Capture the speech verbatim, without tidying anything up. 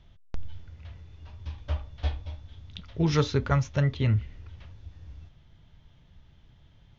ужасы константин